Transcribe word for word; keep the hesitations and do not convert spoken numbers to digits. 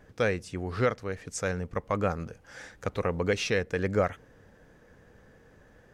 Считаете его жертвой официальной пропаганды, которая обогащает олигархов?